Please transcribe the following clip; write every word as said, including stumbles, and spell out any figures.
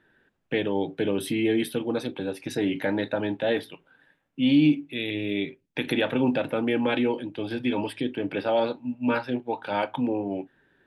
pero, pero sí he visto algunas empresas que se dedican netamente a esto. Y eh, te quería preguntar también, Mario, entonces digamos que tu empresa va más enfocada como